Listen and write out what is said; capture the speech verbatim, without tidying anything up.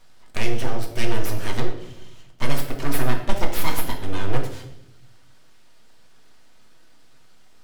angels, demons in heaven, then it's because of a bit of trust at the moment.